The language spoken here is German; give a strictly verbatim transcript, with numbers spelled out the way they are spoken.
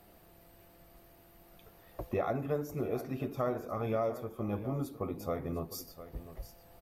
Der angrenzende östliche Teil des Areals wird von der Bundespolizei genutzt.